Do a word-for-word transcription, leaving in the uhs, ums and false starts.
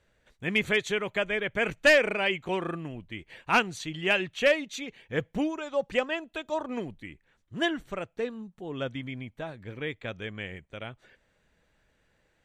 e mi fecero cadere per terra i cornuti, anzi gli alceici e pure doppiamente cornuti. Nel frattempo la divinità greca Demetra